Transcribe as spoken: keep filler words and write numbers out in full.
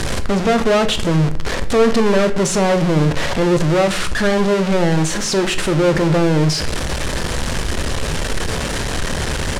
As Buck watched them, Thornton knelt beside him and with rough, kindly hands searched for broken bones.